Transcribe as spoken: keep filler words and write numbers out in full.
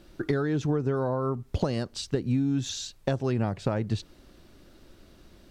areas where there are plants that use ethylene oxide to